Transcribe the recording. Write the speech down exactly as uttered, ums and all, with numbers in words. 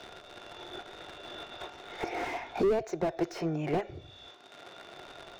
Я тебя починили.